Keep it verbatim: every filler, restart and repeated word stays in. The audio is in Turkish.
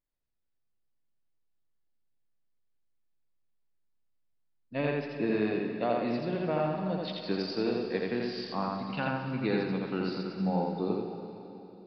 Evet, e, ya İzmir'i beğendim açıkçası. Efes Antik Kenti'ni gezme fırsatım oldu.